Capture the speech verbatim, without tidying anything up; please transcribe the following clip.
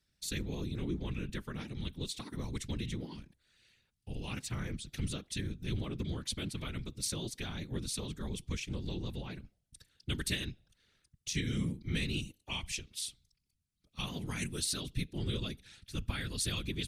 say, well, you know, we wanted a different item. Like, let's talk about which one did you want? A lot of times it comes up to they wanted the more expensive item, but the sales guy or the sales girl was pushing a low-level item. Number ten, too many options. I'll ride with salespeople, and they're like, to the buyer, they'll say, I'll give you